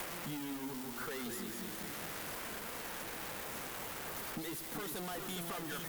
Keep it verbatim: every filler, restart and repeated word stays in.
you crazy. This person might be from your